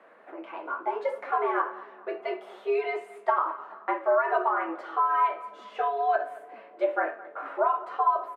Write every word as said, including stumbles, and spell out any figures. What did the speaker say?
from Kmart. They just come out with the cutest stuff. I'm forever buying tights, shorts, different crop tops.